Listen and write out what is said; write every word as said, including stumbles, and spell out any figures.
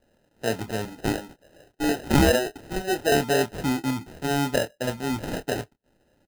evidence. And this is able to improve that every step